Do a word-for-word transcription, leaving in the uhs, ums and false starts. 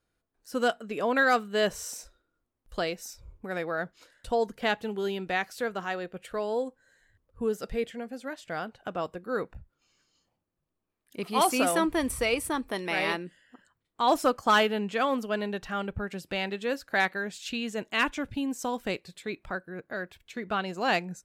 So the, the owner of this place, where they were, told Captain William Baxter of the Highway Patrol, who is a patron of his restaurant, about the group. If you also see something, say something, man. Right? Also, Clyde and Jones went into town to purchase bandages, crackers, cheese, and atropine sulfate to treat Parker or to treat Bonnie's legs.